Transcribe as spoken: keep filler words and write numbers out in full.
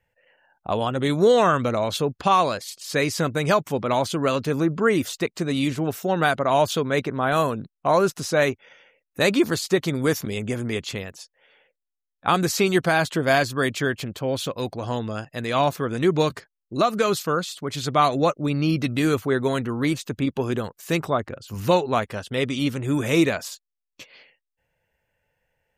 I want to be warm, but also polished. Say something helpful, but also relatively brief. Stick to the usual format, but also make it my own. All this to say, thank you for sticking with me and giving me a chance. I'm the senior pastor of Asbury Church in Tulsa, Oklahoma, and the author of the new book, Love Goes First, which is about what we need to do if we're going to reach the people who don't think like us, vote like us, maybe even who hate us.